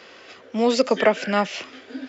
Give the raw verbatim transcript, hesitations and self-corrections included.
музыка про фнаф